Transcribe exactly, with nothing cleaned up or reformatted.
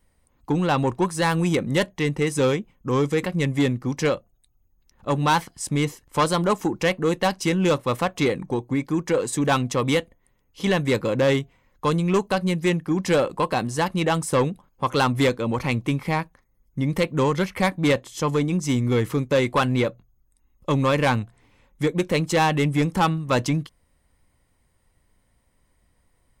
cũng là một quốc gia nguy hiểm nhất trên thế giới đối với các nhân viên cứu trợ. Ông Matt Smith, Phó Giám đốc phụ trách đối tác chiến lược và phát triển của Quỹ cứu trợ Sudan cho biết, khi làm việc ở đây, có những lúc các nhân viên cứu trợ có cảm giác như đang sống hoặc làm việc ở một hành tinh khác, những thách đố rất khác biệt so với những gì người phương Tây quan niệm. Ông nói rằng, việc Đức Thánh Cha đến viếng thăm và chứng